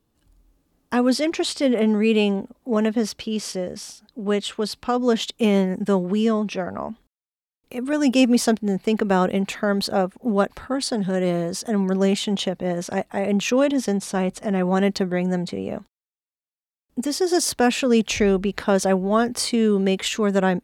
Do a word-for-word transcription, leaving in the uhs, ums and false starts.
I was interested in reading one of his pieces, which was published in the Wheel Journal. It really gave me something to think about in terms of what personhood is and relationship is. I, I enjoyed his insights, and I wanted to bring them to you. This is especially true because I want to make sure that I'm